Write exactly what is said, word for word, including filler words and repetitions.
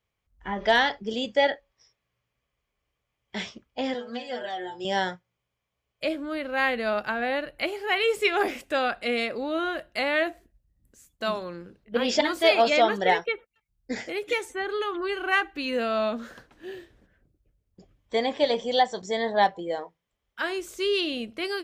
Acá, glitter. Ay, es medio raro, amiga. Es muy raro. A ver, es rarísimo esto. Eh, wood, earth, stone. Brillante. Ay, no sé, o sombra. Tenés que, tenés que hacerlo muy rápido. Tenés que elegir las opciones rápido. Ay, sí. Tengo